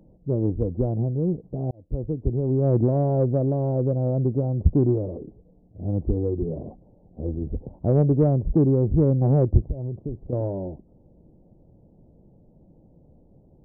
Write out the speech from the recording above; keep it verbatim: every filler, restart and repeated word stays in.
That was uh, John Henry. Uh, perfect, and here we are live, uh, live in our underground studios. Amateur radio. Our underground studios here in the heart of San Francisco.